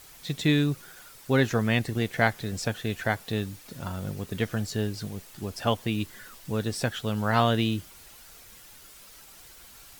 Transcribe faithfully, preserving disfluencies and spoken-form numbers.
to what is romantically attracted and sexually attracted, um, and what the difference is, what, what's healthy, what is sexual immorality.